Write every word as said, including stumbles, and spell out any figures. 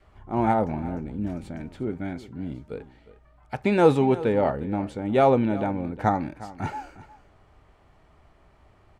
I don't have one. You know what I'm saying? Too advanced for me, but I think those are what they are. You know what I'm saying? Y'all let me know down below in the comments.